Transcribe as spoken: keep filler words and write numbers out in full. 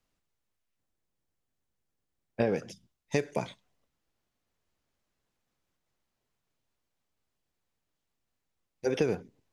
Evet. Hep var. Tabii tabii.